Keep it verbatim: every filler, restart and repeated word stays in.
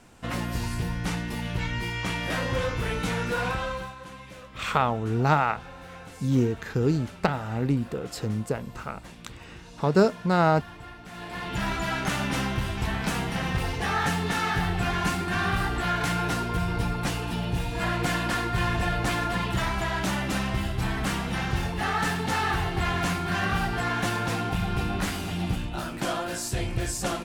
好啦，也可以大力的称赞他。好的，那